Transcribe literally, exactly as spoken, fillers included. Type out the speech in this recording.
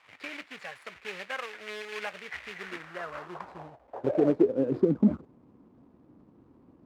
كاين اللي كيتعصب كيهضر ولا غادي كيقول لهم لا وهذه ما كاين